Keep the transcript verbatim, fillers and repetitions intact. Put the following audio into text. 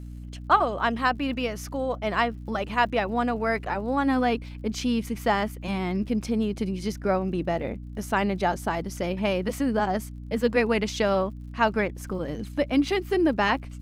oh, I'm happy to be at school, and I like happy. I want to work. I want to like achieve success and continue to just grow and be better. The signage outside to say, hey, this is us. It's a great way to show how great school is. The entrance in the back